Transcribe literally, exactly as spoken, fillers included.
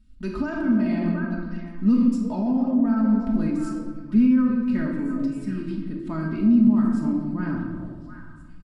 The clever man looked all around the place very carefully to see if he could find any marks on the ground.